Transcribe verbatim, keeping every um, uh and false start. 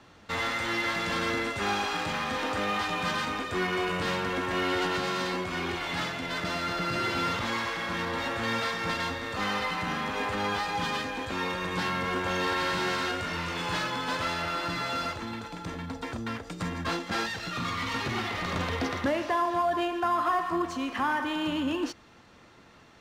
每当我的脑海浮起他的影像。